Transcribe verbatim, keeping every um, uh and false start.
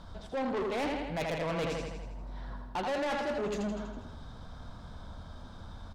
इसको हम बोलते हैं मैकेट्रॉनिक्स। अगर मैं आपसे पूछूं